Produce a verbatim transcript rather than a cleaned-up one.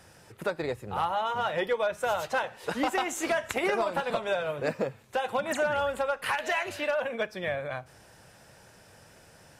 부탁드리겠습니다. 아, 애교 발사. 자, 이슬 씨가 제일 못하는 겁니다, 여러분. 네. 자, 권희슬 아나운서가 가장 싫어하는 것 중에 하나.